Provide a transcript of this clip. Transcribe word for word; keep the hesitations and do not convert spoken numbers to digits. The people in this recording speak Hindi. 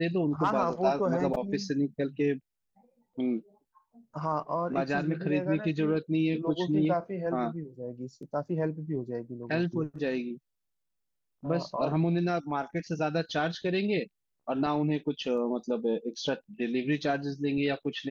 दे दो उनको हाँ हाँ वो बाजार, तो है मतलब कि ऑफिस से निकल के। हम्म, हाँ, और एक बाजार चीज में ये भी रहेगा खरीदने ना की कि जरूरत नहीं है, लोगों कुछ की नहीं है। काफी हेल्प हाँ, भी हो जाएगी, इससे काफी हेल्प भी हो जाएगी लोगों हेल्प हो की। जाएगी। हाँ, बस, और और हम उन्हें ना मार्केट से ज्यादा चार्ज करेंगे, और ना उन्हें कुछ अ, मतलब एक्स्ट्रा डिलीवरी चार्जेस लेंगे या कुछ